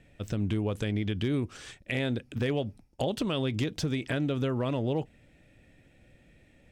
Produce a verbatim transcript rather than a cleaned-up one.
let them do what they need to do, and they will ultimately get to the end of their run a little